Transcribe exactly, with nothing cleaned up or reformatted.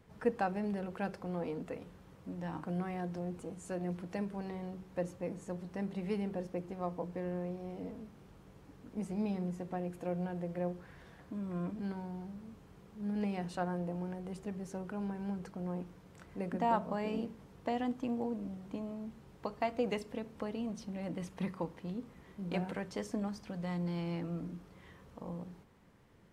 cât avem de lucrat cu noi întâi. Da. Cu noi adulții. Să ne putem pune în perspectivă, să putem privi din perspectiva copilului. E, mi se, mie mi se pare extraordinar de greu. Mm. Nu, nu ne e așa la îndemână, deci trebuie să lucrăm mai mult cu noi decât da, cu păi parenting-ul, din păcate, e despre părinți, nu e despre copii. Da. E procesul nostru de a ne uh,